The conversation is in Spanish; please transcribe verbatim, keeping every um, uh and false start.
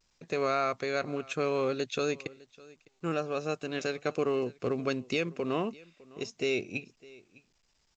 te va a pegar mucho el hecho de que no las vas a tener cerca por, por un buen tiempo, ¿no? Este, y